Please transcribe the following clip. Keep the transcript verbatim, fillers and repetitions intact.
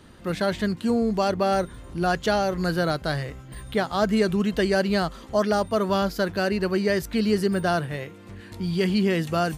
प्रशासन क्यों बार बार लाचार नजर आता है? क्या आधी अधूरी तैयारियां और लापरवाह सरकारी रवैया इसके लिए जिम्मेदार है? यही है इस बार